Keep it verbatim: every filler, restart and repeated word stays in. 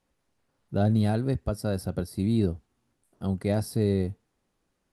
Dani Alves pasa desapercibido, aunque hace